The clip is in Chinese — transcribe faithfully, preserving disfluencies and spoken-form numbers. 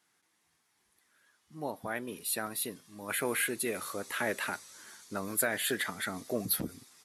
莫怀米相信魔兽世界和泰坦能在市场上共存。